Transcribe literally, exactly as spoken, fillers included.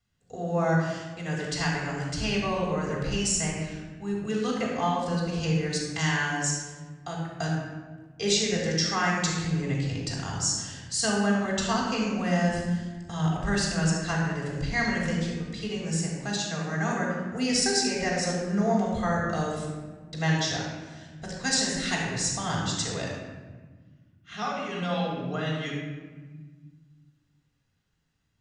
or, you know, they're tapping on the table, or they're pacing, we, we look at all of those behaviors as an issue that they're trying to communicate to us. So when we're talking with uh, a person who has a cognitive impairment, if they keep repeating the same question over and over, we associate that as a normal part of dementia. But the question is, how do you respond to it? How do you know when you